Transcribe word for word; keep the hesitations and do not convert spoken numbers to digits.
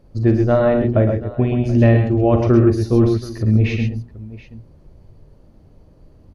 designed by the Queensland Water Resources Commission.